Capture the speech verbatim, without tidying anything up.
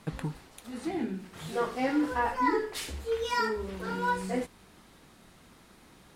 La peau. Deuxième. Non, M A U.